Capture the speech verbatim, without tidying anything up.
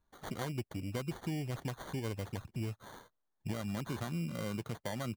Einen Augenblick, wer bist du, was machst du oder was macht ihr? Ja, moin zusammen, äh, Lukas Baumann